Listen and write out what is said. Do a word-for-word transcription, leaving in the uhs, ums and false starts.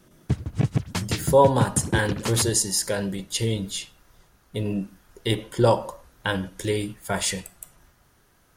The format and processes can be changed in a plug-and-play fashion.